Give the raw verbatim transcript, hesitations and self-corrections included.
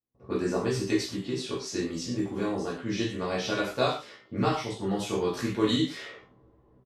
Côte des armées s'est expliqué sur ces missiles découverts dans un Q G du maréchal Haftar qui marche en ce moment sur euh, Tripoli.